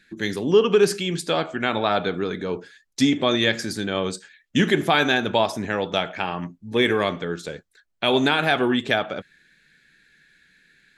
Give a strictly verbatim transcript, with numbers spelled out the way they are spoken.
brings a little bit of scheme stuff. You're not allowed to really go deep on the X's and O's. You can find that in the boston herald dot com later on Thursday. I will not have a recap